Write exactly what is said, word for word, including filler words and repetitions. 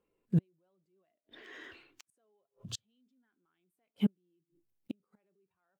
they will do it. So changing that mindset can be incredibly